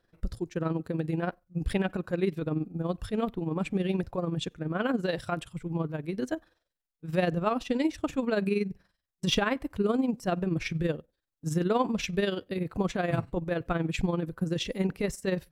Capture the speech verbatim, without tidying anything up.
ההתפתחות שלנו כמדינה, מבחינה כלכלית וגם מאוד בחינות, הוא ממש מרים את כל המשק למעלה, זה אחד שחשוב מאוד להגיד את זה. והדבר השני שחשוב להגיד, זה שההייטק לא נמצא במשבר. זה לא משבר אה, כמו שהיה פה ב-אלפיים ושמונה וכזה שאין כסף,